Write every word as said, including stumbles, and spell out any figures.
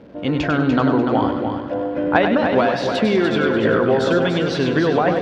Intern number one. I had met Wes two years earlier while serving as his real-life